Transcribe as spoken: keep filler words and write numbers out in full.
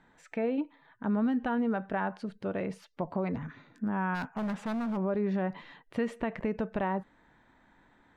skej a momentálne má prácu, v ktorej je spokojná. A ona sama hovorí, že cesta k tejto práci